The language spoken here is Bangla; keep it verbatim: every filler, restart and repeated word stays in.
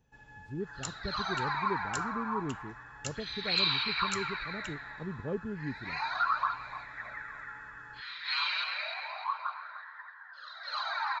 যে ট্রাকটা থেকে রডগুলো বাইরে বেরিয়ে রয়েছে হঠাৎ সেটা আমার মুখের সামনে এসে থামাতে আমি ভয় পেয়ে গিয়েছিলাম।